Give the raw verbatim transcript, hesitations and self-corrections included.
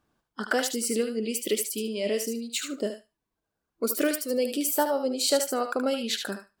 А каждый зеленый лист растения разве не чудо? Устройство ноги самого несчастного комаришка.